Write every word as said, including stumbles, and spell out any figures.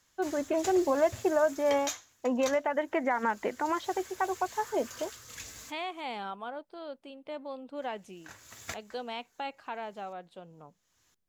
তো দুই তিন জন বলেছিল যে গেলে তাদেরকে জানাতে। তোমার সাথে কি কারো কথা হয়েছে? হ্যাঁ হ্যাঁ, আমারও তো তিনটে বন্ধু রাজি, একদম এক পায়ে খাড়া যাওয়ার জন্য।